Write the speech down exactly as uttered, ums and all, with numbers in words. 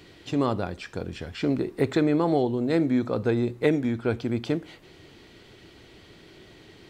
Kimi aday çıkaracak? Şimdi Ekrem İmamoğlu'nun en büyük adayı, en büyük rakibi kim?